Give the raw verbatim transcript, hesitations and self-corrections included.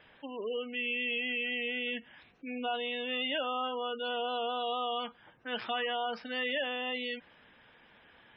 Khayas